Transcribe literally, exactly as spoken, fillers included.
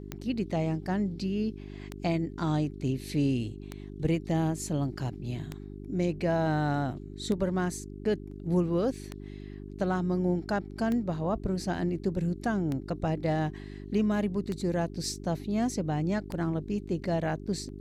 ditayangkan di N I T V. Berita selengkapnya. Mega Supermarket Woolworths telah mengungkapkan bahwa perusahaan itu berhutang kepada lima ribu tujuh ratus stafnya sebanyak kurang lebih tiga ratus